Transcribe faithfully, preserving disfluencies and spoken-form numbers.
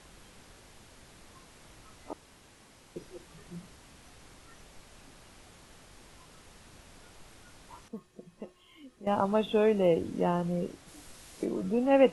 Ya ama şöyle yani dün evet